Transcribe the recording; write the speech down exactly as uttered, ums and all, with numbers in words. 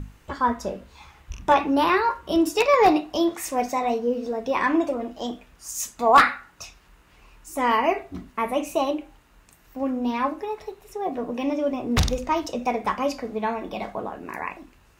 hard to. But now, instead of an ink switch that I usually do, I'm going to do an ink splat. So, as I said, for now we're going to click this away, but we're going to do it in this page instead of that page because we don't want to get it all over my writing.